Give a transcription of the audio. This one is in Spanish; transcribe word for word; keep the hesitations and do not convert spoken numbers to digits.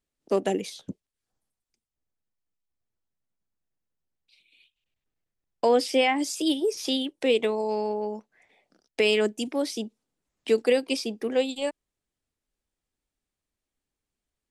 totales. O sea, sí, sí, pero, pero tipo, si yo creo que si tú lo llegas,